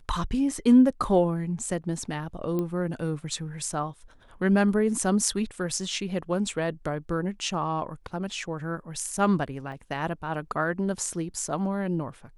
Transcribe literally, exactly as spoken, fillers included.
"Poppy's in the corn," said Miss Mapp over and over to herself, remembering some sweet verses she had once read by Bernard Shaw or Clement Shorter or somebody like that about a garden of sleep somewhere in Norfolk.